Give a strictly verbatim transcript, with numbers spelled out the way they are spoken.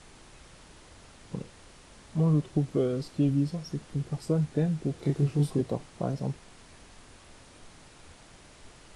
Ouais. Moi, je trouve euh, ce qui est bizarre, c'est qu'une personne t'aime pour quelque chose que t'as, par exemple.